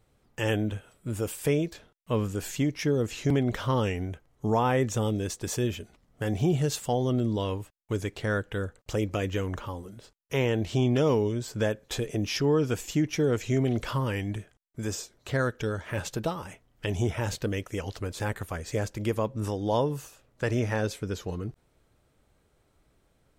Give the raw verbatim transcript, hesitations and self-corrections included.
And the fate of the future of humankind rides on this decision. And he has fallen in love with the character played by Joan Collins. And he knows that to ensure the future of humankind, this character has to die. And he has to make the ultimate sacrifice. He has to give up the love that he has for this woman.